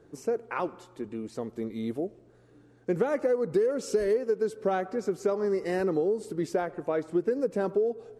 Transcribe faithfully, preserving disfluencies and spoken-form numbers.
set out to do something evil. In fact, I would dare say that this practice of selling the animals to be sacrificed within the temple